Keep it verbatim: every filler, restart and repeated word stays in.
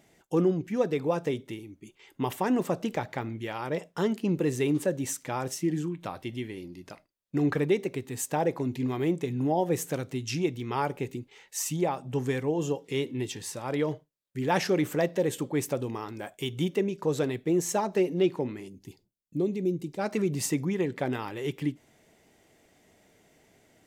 o non più adeguate ai tempi, ma fanno fatica a cambiare anche in presenza di scarsi risultati di vendita. Non credete che testare continuamente nuove strategie di marketing sia doveroso e necessario? Vi lascio riflettere su questa domanda e ditemi cosa ne pensate nei commenti. Non dimenticatevi di seguire il canale e cliccare